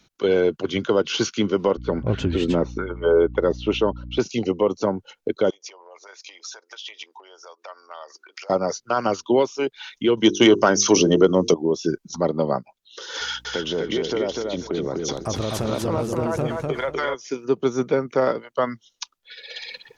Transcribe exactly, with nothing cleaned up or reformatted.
podziękować wszystkim wyborcom, Oczywiście. którzy nas teraz słyszą, wszystkim wyborcom Koalicji Obywatelskiej serdecznie dziękuję za oddane na nas, dla nas, na nas głosy i obiecuję Państwu, że nie będą to głosy zmarnowane. Także, Także jeszcze raz, raz dziękuję, dziękuję bardzo. bardzo. A wracając do prezydenta? Wracając do prezydenta, wie pan,